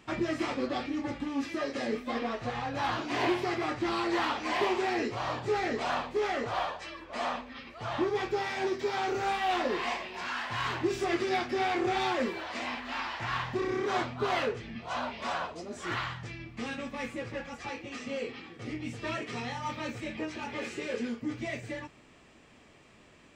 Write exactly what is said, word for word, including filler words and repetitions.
Apesar do animo que sei nem isso é batalha, isso é batalha. Então vem, vem, vem. Vou matar ele, caralho. Isso aqui é caralho. Mano assim. Mano, vai ser poucas pra entender. Rima histórica, ela vai ser contra você. Porque você não...